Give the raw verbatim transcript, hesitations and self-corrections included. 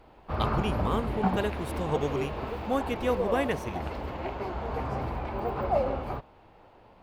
আপুনি ইমান সোনকালে সুস্থ হ'ব বুলি মই কেতিয়াও ভবাই নাছিলোঁ।